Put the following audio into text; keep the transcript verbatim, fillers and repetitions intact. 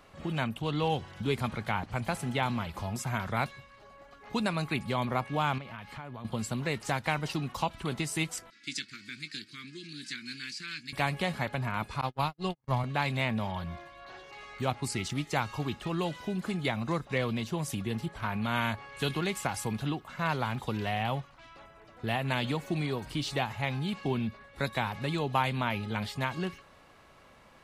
ผู้นำทั่วโลกด้วยคำประกาศพันธสัญญาใหม่ของสหรัฐผู้นำอังกฤษยอมรับว่าไม่อาจคาดหวังผลสำเร็จจากการประชุม ซี โอ พี ยี่สิบหก ที่จะผลักดันให้เกิดความร่วมมือจากนานาชาติในการแก้ไขปัญหาภาวะโลกร้อนได้แน่นอนยอดผู้เสียชีวิตจากโควิดทั่วโลกพุ่งขึ้นอย่างรวดเร็วในช่วงสี่เดือนที่ผ่านมาจนตัวเลขสะสมทะลุห้าล้านคนแล้วและนายกฟูมิโอะ คิชิดะแห่งญี่ปุ่นประกาศนโยบายใหม่หลังชนะเลือก